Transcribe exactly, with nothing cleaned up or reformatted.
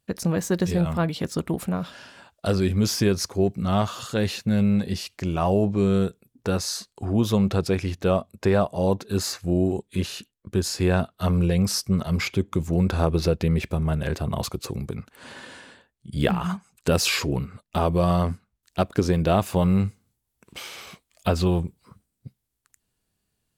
Weißt du, deswegen ja. frage ich jetzt so doof nach. Also ich müsste jetzt grob nachrechnen. Ich glaube, dass Husum tatsächlich der, der Ort ist, wo ich bisher am längsten am Stück gewohnt habe, seitdem ich bei meinen Eltern ausgezogen bin. Ja, mhm. das schon. Aber abgesehen davon, also